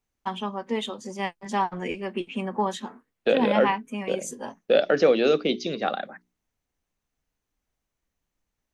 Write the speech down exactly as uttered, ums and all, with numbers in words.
享受和对手之间这样的一个比拼的过程，对，感觉还挺有意思的。对，对，而且我觉得可以静下来吧。